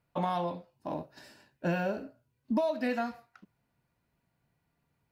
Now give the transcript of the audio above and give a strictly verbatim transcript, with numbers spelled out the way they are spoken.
Malo, hvala. E, Bog, deda.